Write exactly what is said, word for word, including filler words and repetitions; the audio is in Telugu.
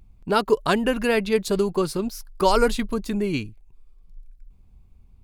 నాకు అండర్ గ్రాడ్యుయేట్ చదువు కోసం స్కాలర్షిప్ వచ్చింది.